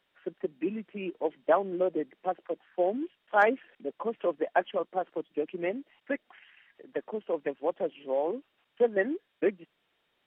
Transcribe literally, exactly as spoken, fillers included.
acceptability of downloaded passport forms. Five, the cost of the actual passport document. Six, the cost of the voter's roll. Seven, registration